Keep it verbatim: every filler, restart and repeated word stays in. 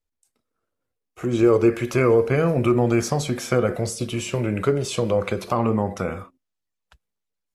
Plusieurs députés européens ont demandé sans succès la constitution d'une commission d'enquête parlementaire.